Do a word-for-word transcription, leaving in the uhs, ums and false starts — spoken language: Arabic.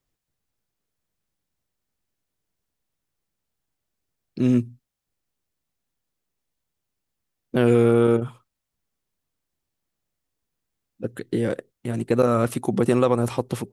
امم أه... ده ك- يع- يعني كده في كوبايتين لبن هيتحطوا في